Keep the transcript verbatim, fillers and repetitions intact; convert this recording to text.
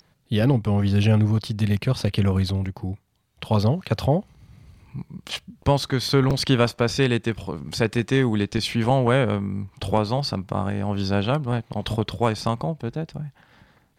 Yann, on peut envisager un nouveau titre des Lakers à quel horizon du coup ? trois ans ? quatre ans ? Je pense que selon ce qui va se passer l'été pro- cet été ou l'été suivant, ouais, euh, trois ans, ça me paraît envisageable. Ouais. Entre trois et cinq ans peut-être, ouais.